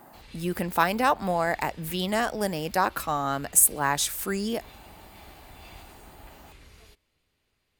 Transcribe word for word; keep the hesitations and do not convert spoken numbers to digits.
You can find out more at vinalene.com slash free